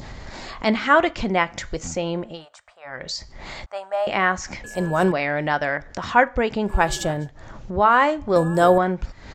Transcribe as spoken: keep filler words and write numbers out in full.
and how to connect with same-age peers. They may ask, in one way or another, the heartbreaking question, why will no one